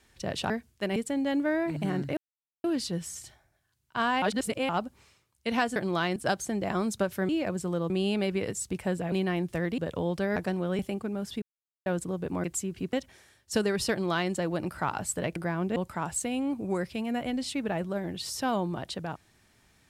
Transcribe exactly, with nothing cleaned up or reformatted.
at Shocker the nights in Denver, mm-hmm. and it, it was just, I was just a job. It has certain lines, ups and downs, but for me, I was a little me. Maybe it's because I'm twenty-nine, thirty, but older. Gun Willie, I think when most people, I was a little bit more see people. So there were certain lines I wouldn't cross that I could ground it. Crossing, working in that industry, but I learned so much about